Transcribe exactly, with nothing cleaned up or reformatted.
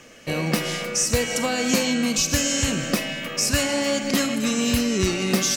Свет твоей мечты, свет любви.